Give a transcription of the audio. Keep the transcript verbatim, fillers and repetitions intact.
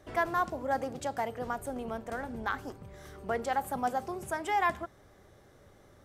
नागरिकांना पोहरादेवीच्या कार्यक्रमाचं निमंत्रण नाही. बंजारा समाजातून संजय राठोड